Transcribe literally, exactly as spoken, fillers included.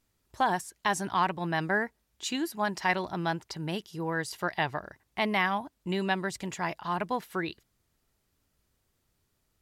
Plus, as an Audible member, choose one title a month to make yours forever. And now, new members can try Audible free